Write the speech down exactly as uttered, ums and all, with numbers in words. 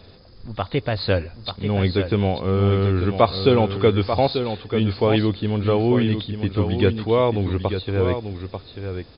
Vous partez pas seul. Partez non, pas exactement. Seul. Euh, exactement. Je pars seul, en tout cas de France. Seul, en tout cas une fois arrivé au Kilimandjaro, une équipe est obligatoire, donc je partirai avec.